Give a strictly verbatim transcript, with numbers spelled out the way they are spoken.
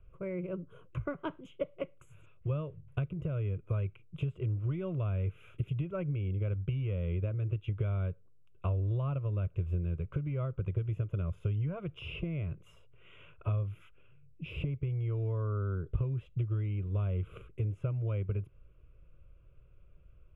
aquarium projects. Well, I can tell you, like, just in real life, if you did like me and you got a B A, that meant that you got a lot of electives in there that could be art, but they could be something else. So you have a chance of shaping your post-degree life in some way, but it's